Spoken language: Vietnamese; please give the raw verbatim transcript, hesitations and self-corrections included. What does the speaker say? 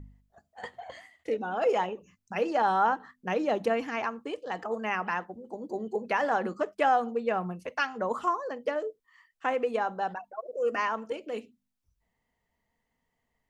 Thì bởi vậy, nãy giờ á, nãy giờ chơi hai âm tiết là câu nào bà cũng cũng cũng cũng trả lời được hết trơn, bây giờ mình phải tăng độ khó lên chứ. Hay bây giờ bà bà đố tôi ba âm tiết đi.